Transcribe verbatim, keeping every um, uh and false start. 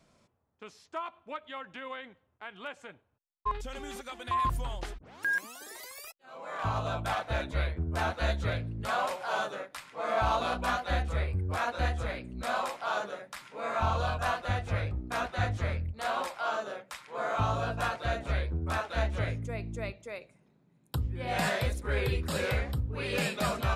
to stop what you're doing and listen. Turn the music up in the headphones. We're all about that drink, about that drink, no other. We're all about that drink, about that drink, no other. We're all about that drink, about that drink, no other. We're all about that drink, about that drink. Drake, Drake, Drake. Yeah, it's pretty clear. We ain't gonna know.